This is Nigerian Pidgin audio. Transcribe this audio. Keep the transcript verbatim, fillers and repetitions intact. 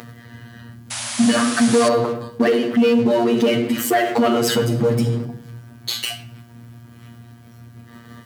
Black dog, where you play ball, we get different colors for the body.